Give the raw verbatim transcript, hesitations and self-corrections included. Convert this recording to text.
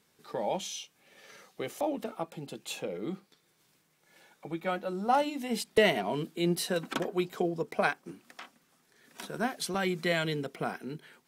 across. We'll fold that up into two, and we're going to lay this down into what we call the platen. So that's laid down in the platen.